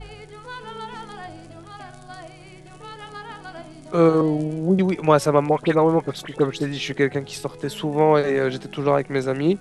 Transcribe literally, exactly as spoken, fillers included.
Euh, oui, oui, moi ça m'a manqué énormément parce que comme je t'ai dit, je suis quelqu'un qui sortait souvent et euh, j'étais toujours avec mes amis.